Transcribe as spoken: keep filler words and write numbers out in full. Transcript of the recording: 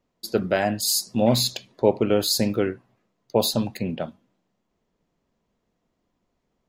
It was the band's most popular single, "Possum Kingdom".